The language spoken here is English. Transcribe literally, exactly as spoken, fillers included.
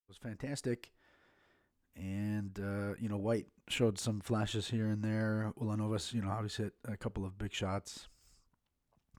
was fantastic. And, uh, you know, White showed some flashes here and there. Ulanovas, you know, obviously hit a couple of big shots.